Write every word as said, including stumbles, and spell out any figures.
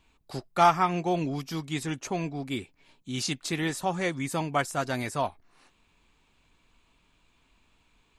국가항공우주기술총국이 이십칠일 서해 위성발사장에서